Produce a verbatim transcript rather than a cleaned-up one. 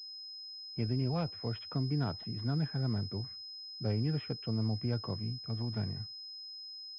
Jedynie łatwość kombinacji znanych elementów daje niedoświadczonemu pijakowi to złudzenie.